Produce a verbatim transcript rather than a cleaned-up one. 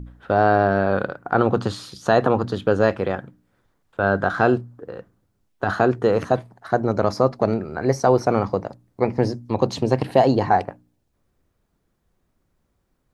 فانا ما كنتش ساعتها ما كنتش بذاكر يعني. فدخلت دخلت خد خدنا دراسات، كنا لسه اول سنه ناخدها، كنت مز... ما كنتش مذاكر فيها اي حاجه.